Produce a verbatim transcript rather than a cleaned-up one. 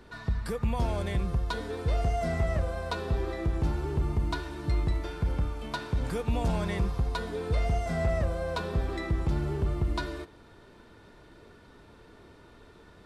Good morning. Good morning.